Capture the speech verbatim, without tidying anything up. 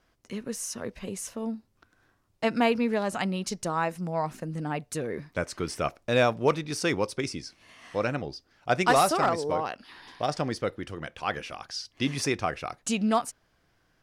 it was so peaceful. It made me realise I need to dive more often than I do. That's good stuff. And now, what did you see? What species? What animals? I think last I saw time we a spoke. Lot. Last time we spoke, we were talking about tiger sharks. Did you see a tiger shark? Did not.